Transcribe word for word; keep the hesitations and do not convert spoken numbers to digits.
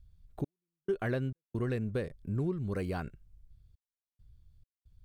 கூர்ந்து அளந்த குறளென்ப நூல் முறையான்